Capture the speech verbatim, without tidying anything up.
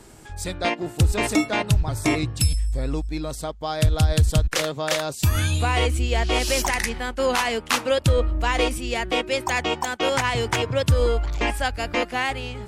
Senta com força, senta no macete. Felupe lança pra ela, essa treva é assim. Parecia tempestade, tanto raio que brotou. Parecia tempestade, tanto raio que brotou. Vai, soca com carinho,